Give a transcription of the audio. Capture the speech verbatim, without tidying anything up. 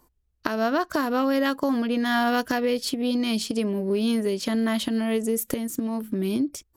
Ababaka abawerako omuli n'ababaka b'ekibiina ekiri mu buyinza ekya National Resistance Movement